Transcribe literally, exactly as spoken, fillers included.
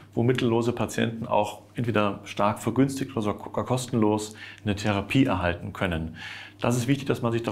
wo mittellose Patienten auch entweder stark vergünstigt oder sogar kostenlos eine Therapie erhalten können. Das ist wichtig, dass man sich